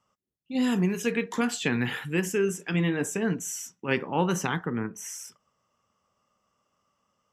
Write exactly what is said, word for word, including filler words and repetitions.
Yeah, I mean, it's a good question. This is, I mean, in a sense, like all the sacraments